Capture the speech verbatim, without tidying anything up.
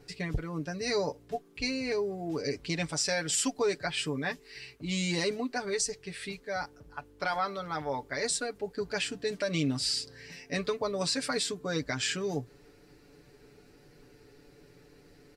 que me perguntam, Diego, por que eu, eh, querem fazer suco de caju, né? E aí muitas vezes que fica travando na boca. Isso é porque o caju tem taninos. Então, quando você faz suco de caju,